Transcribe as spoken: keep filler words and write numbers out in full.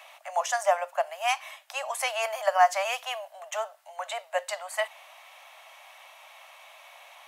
emotions develop करने हैं कि उसे ये नहीं लगना चाहिए कि जो मुझे बच्चे दूसरे